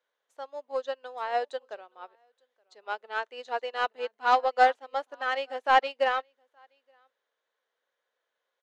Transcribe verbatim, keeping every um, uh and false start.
સમૂહ ભોજનનું આયોજન કરવામાં આવ્યું, જેમાં જ્ઞાતિ જાતિના ભેદભાવ વગર સમસ્ત નારી ઘસારી ગ્રામ